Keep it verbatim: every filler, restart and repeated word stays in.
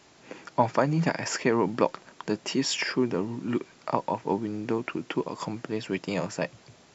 on finding their escape route blocked the thieves threw the loot out of A window to two accomplices waiting outside